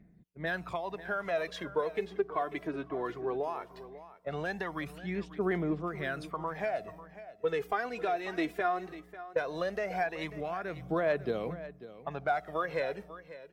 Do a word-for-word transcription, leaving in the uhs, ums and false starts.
The man called the paramedics who broke into the car because the doors were locked, and Linda refused to remove her hands from her head. When they finally got in, they found that Linda had a wad of bread dough on the back of her head,